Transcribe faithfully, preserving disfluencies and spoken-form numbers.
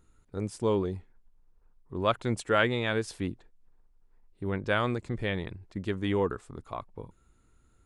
Then slowly, reluctance dragging at his feet, he went down the companion to give the order for the cockboat.